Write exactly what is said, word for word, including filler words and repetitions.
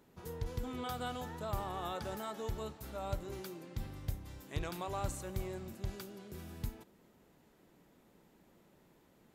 Nada anotada, nada obacado, e não malaça niente.